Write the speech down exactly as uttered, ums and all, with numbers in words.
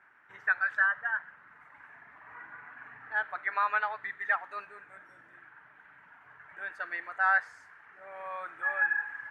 Isang kalsada. Yan, pag yumaman ako, bibili ako doon, doon, doon, doon. Doon sa may mataas. Doon, doon.